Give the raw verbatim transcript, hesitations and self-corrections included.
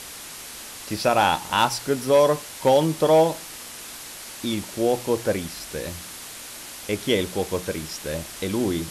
Ci sarà Askzor contro il cuoco triste. E chi è il cuoco triste? È lui,